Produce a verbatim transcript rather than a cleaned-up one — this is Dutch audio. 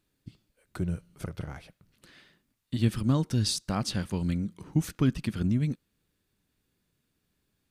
kunnen verdragen. Je vermeldt de staatshervorming. Hoeft politieke vernieuwing